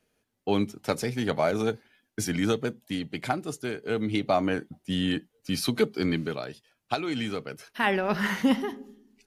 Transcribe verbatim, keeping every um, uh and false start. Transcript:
Und tatsächlicherweise ist Elisabeth die bekannteste ähm, Hebamme, die, die es so gibt in dem Bereich. Hallo Elisabeth. Hallo.